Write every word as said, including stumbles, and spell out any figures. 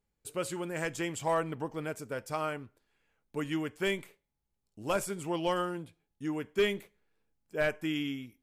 especially when they had James Harden, the Brooklyn Nets at that time. But you would think lessons were learned. You would think that the